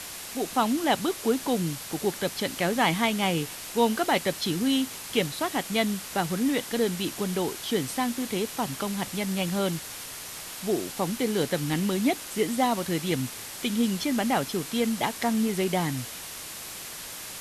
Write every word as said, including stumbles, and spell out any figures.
Vụ phóng là bước cuối cùng của cuộc tập trận kéo dài hai ngày, gồm các bài tập chỉ huy, kiểm soát hạt nhân và huấn luyện các đơn vị quân đội chuyển sang tư thế phản công hạt nhân nhanh hơn. Vụ phóng tên lửa tầm ngắn mới nhất diễn ra vào thời điểm tình hình trên bán đảo Triều Tiên đã căng như dây đàn.